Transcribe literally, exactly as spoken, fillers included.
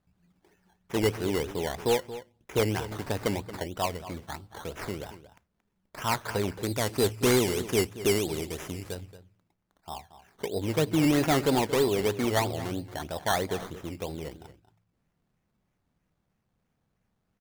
这个主耶稣啊说，天哪是在这么崇高的地方，可是啊，他可以听到最卑微、最卑微的心声。啊，我们在地面上这么卑微的地方，我们讲的话一个起心动念啊。